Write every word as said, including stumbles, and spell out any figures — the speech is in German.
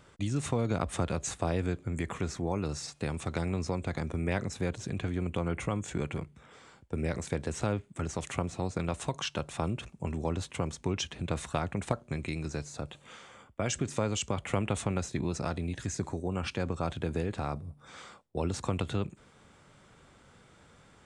Diese Folge Abfahrt A zwei widmen wir Chris Wallace, der am vergangenen Sonntag ein bemerkenswertes Interview mit Donald Trump führte. Bemerkenswert deshalb, weil es auf Trumps Haussender Fox stattfand und Wallace Trumps Bullshit hinterfragt und Fakten entgegengesetzt hat. Beispielsweise sprach Trump davon, dass die U S A die niedrigste Corona-Sterberate der Welt habe. Wallace konterte,